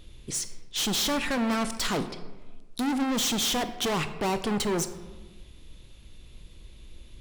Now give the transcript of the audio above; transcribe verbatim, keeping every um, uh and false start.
She shut her mouth tight, even as she shut Jack back into his